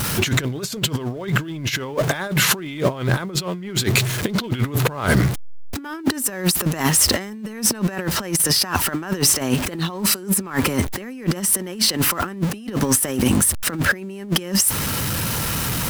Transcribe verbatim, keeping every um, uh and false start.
that you can listen to The Roy Green Show ad-free on Amazon Music, included with Prime. Mom deserves the best, and there's no better place to shop for Mother's Day than Whole Foods Market. They're your destination for unbeatable savings, from premium gifts